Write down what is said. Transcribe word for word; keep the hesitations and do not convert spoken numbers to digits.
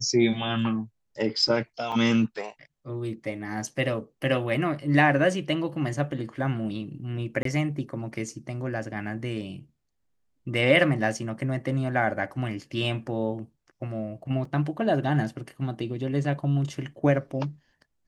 Sí, mano, exactamente. Uy, tenaz, pero, pero bueno, la verdad sí tengo como esa película muy, muy presente y como que sí tengo las ganas de, de vérmela, sino que no he tenido la verdad como el tiempo, como, como tampoco las ganas, porque como te digo, yo le saco mucho el cuerpo